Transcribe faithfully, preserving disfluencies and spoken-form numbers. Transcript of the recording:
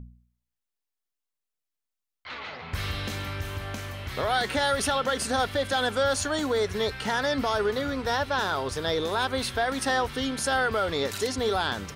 Mariah Carey celebrated her fifth anniversary with Nick Cannon by renewing their vows in a lavish fairy tale themed ceremony at Disneyland.